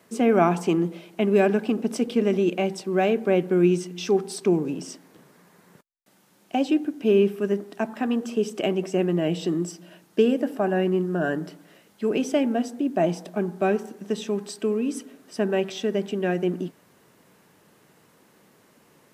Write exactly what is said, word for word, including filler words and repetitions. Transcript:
essay writing, and we are looking particularly at Ray Bradbury's short stories. As you prepare for the upcoming test and examinations, bear the following in mind. Your essay must be based on both the short stories, so make sure that you know them equally.